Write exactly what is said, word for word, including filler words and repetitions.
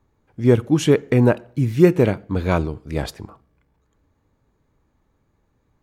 διαρκούσε ένα ιδιαίτερα μεγάλο διάστημα.